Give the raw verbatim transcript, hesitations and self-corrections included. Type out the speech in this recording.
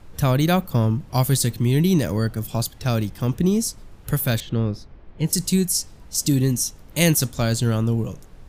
Hospitality dot com offers a community network of hospitality companies, professionals, institutes, students, and suppliers around the world.